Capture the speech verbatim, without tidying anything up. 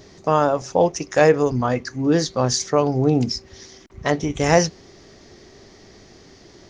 by a faulty cable made worse by strong winds, and it has